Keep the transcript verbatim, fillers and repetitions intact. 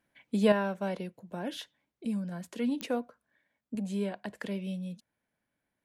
Я Варя Кубаш, и у нас тройничок, где откровение